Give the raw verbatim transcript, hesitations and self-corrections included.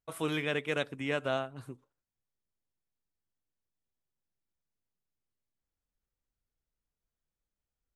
Full करके रख दिया था।